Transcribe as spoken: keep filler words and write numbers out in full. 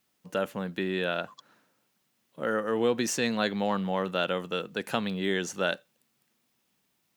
definitely be, uh, or or we'll be seeing like more and more of that over the, the coming years. That